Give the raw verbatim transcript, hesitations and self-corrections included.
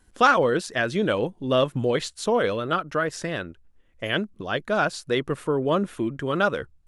Flowers, as you know, love moist soil and not dry sand. And, like us, they prefer one food to another.